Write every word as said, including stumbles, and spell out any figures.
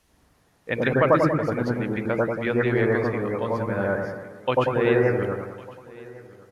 En tres participaciones olímpicas, Biondri había conseguido once medallas, ocho de ellas de oro.